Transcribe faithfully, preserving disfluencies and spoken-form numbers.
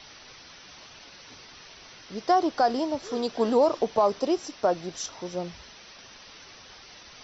Виталий Калинов, фуникулер, упал, тридцать погибших уже.